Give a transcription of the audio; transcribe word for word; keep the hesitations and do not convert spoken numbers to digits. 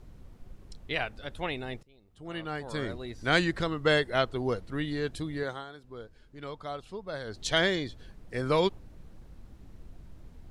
Yeah, uh, twenty nineteen. twenty nineteen. Uh, at least. Now you're coming back after what, three year, two year highness, but you know college football has changed in those.